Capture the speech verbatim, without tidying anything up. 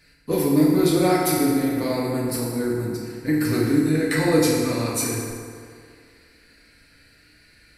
Other members were active in the environmental movement, including the Ecology Party.